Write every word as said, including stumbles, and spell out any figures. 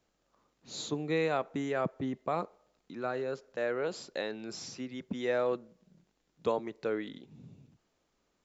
Sungei Api Api Park Elias Terrace and C D P L Dormitory